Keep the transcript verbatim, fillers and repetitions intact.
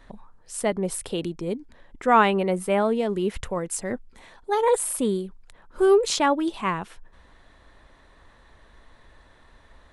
said Miss Katydid, drawing an azalea leaf towards her. "Let us see. Whom shall we have?"